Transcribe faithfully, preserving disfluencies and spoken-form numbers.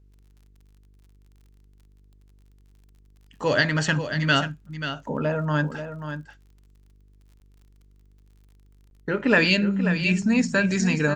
Co- animación, animada, animada. Como la de los noventa. La de los noventa. Creo que la vi en Creo que la vi en Disney, está en Disney, creo.